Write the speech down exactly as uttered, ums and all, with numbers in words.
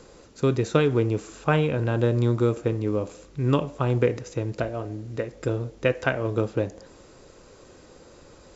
so that's why when you find another new girlfriend you will not find back the same type on that girl that type of girlfriend